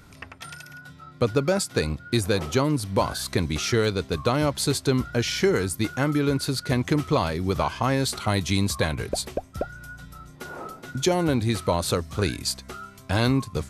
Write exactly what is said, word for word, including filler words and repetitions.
But the best thing is that John's boss can be sure that the DIOP system assures the ambulances can comply with the highest hygiene standards. John and his boss are pleased, and the